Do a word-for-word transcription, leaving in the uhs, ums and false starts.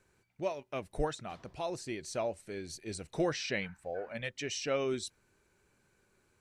Well, of course not. The policy itself is, is of course, shameful, and it just shows